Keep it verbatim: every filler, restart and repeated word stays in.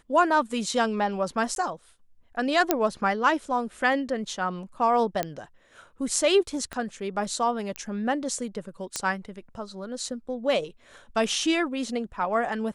One of these young men was myself, and the other was my lifelong friend and chum, Carl Benda, who saved his country by solving a tremendously difficult scientific puzzle in a simple way, by sheer reasoning power and with